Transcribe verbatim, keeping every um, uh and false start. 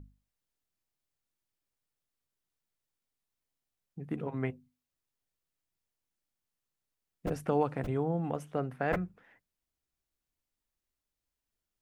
يا دين امي. يا اسطى هو كان يوم اصلا، فاهم؟